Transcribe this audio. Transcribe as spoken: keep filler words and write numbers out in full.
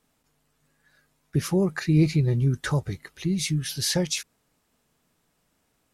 Before creating a new topic, please use the search